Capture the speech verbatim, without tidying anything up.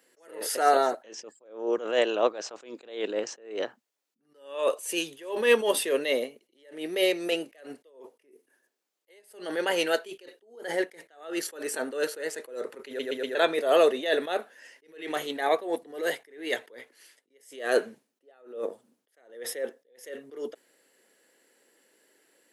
Eso, Rosada. eso fue burdel, loco, eso fue increíble ese día. No, sí, yo me emocioné y a mí me, me encantó. Que eso, no me imagino a ti que tú eras el que estaba visualizando eso, ese color, porque yo, yo, yo, yo era mirar a la orilla del mar y me lo imaginaba como tú me lo describías, pues. Y decía, diablo, o sea, debe ser, debe ser brutal.